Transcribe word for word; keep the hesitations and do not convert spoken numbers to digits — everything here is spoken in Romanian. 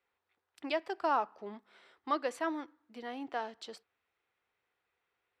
Iată că acum mă găseam dinaintea acestui